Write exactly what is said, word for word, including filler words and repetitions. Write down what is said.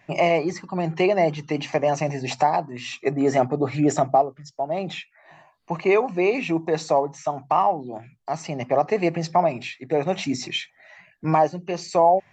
É isso que eu comentei, né, de ter diferença entre os estados, eu dei exemplo do Rio e São Paulo principalmente, porque eu vejo o pessoal de São Paulo, assim, né, pela T V principalmente, e pelas notícias, mas um pessoal